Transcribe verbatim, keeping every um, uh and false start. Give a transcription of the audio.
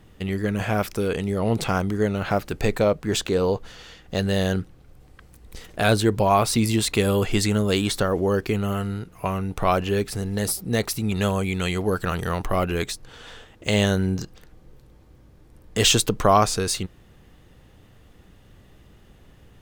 and you're going to have to, in your own time, you're going to have to pick up your skill. And then as your boss sees your skill, he's going to let you start working on, on projects. And next, next thing you know, you know, you're working on your own projects. And it's just a process, you know.